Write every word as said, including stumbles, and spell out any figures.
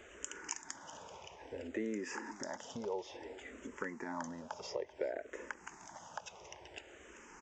And these back heels you bring down, leave just like that.